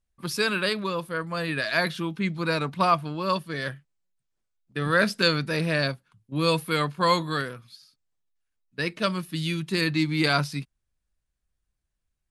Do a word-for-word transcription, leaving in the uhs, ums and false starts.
percent of their welfare money to actual people that apply for welfare. The rest of it, they have welfare programs. They coming for you, Ted DiBiase.